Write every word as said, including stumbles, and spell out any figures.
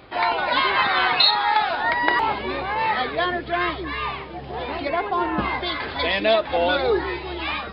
Hey, Gunner James, get up on your feet. Stand up, boys.